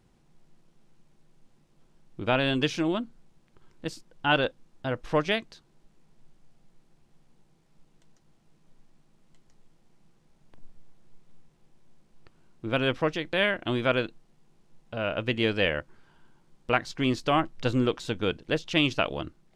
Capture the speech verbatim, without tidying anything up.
We've added an additional one. Let's add a, add a project. We've added a project there, and we've added uh, a video there. Black screen start doesn't look so good. Let's change that one.